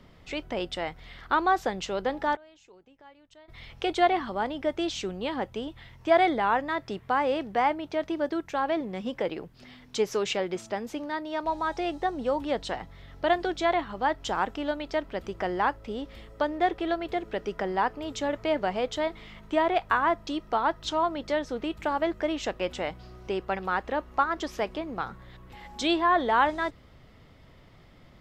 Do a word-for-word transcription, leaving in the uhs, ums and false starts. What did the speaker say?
થઈ છે। આમાં સંશોધનકારોએ શોધી કાઢ્યું છે કે જ્યારે હવાની ગતિ શૂન્ય હતી ત્યારે લાળના ટીપાએ બે મીટરથી વધુ ટ્રાવેલ નહીં કર્યું, જે સોશિયલ ડિસ્ટન્સિંગના નિયમો માટે એકદમ યોગ્ય છે। પરંતુ જ્યારે હવા ચાર કિલોમીટર પ્રતિ કલાકથી પંદર કિલોમીટર પ્રતિ કલાકની ઝડપે વહે છે ત્યારે આ ટીપા છ મીટર સુધી ટ્રાવેલ કરી શકે છે, તે પણ માત્ર પાંચ સેકન્ડમાં। જી હા, લાળના